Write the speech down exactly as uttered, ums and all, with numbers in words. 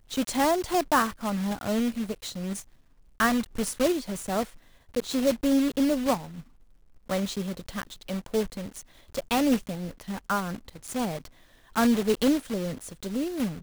She turned her back on her own convictions, and persuaded herself that she had been in the wrong when she had attached importance to anything that her aunt had said, under the influence of delirium.